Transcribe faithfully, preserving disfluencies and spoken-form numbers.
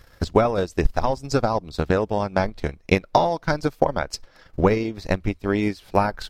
as well as the thousands of albums available on Magtune in all kinds of formats: waves, M P threes, FLACs,